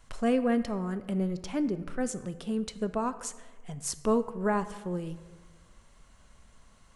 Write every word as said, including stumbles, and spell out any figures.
Play went on, and an attendant presently came to the box and spoke wrathfully.